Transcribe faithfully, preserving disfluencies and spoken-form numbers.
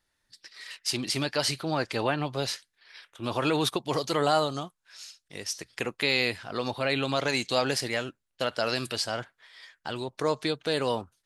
sí, sí me quedo así como de que, bueno, pues, pues mejor le busco por otro lado, ¿no? Este, creo que a lo mejor ahí lo más redituable sería el tratar de empezar algo propio, pero